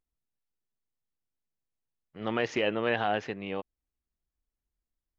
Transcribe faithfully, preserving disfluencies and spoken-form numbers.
No me decía, no me dejaba decir ni